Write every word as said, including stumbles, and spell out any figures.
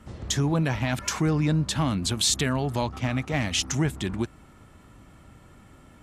Two and a half trillion tons of sterile volcanic ash drifted with